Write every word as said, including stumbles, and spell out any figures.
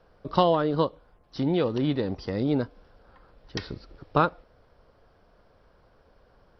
敲完以后，仅有的一点便宜呢，就是这个扳。